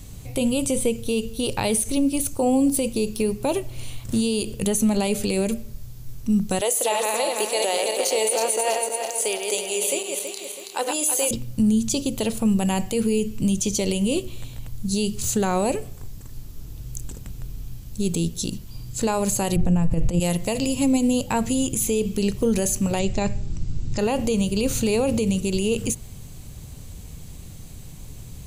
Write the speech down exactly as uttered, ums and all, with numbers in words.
देंगे, जैसे केक की आइसक्रीम की स्कोन से केक के ऊपर ये रसमलाई फ्लेवर बरस रहा है, दिख रहा है, कुछ ऐसा सा सेट देंगे इसे। अभी इससे नीचे की तरफ हम बनाते हुए नीचे चलेंगे। ये फ्लावर, ये देखिए फ्लावर सारे बनाकर तैयार कर लिए हैं मैंने। अभी इसे बिल्कुल रसमलाई का कलर देने के लिए, फ्लेवर देने के लिए इस